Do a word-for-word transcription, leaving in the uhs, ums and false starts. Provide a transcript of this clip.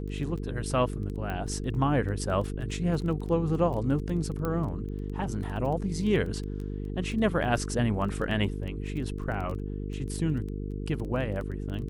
She looked at herself in the glass, admired herself, and she has no clothes at all, no things of her own, hasn't had all these years. And she never asks anyone for anything. She is proud. She'd sooner give away everything.